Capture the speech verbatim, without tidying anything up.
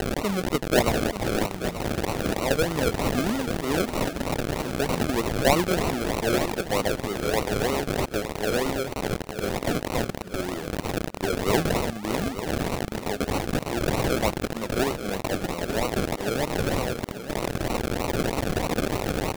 como que para una